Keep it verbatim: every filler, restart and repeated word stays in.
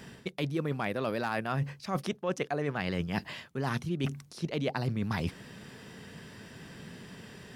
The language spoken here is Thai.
ไอเดียใหม่ๆตลอดเวลาเลยเนาะชอบคิดโปรเจกต์อะไรใหม่ๆอะไรอย่างเงี้ยเวลาที่พี่บิ๊กคิดไอเดียอะไรใหม่ๆ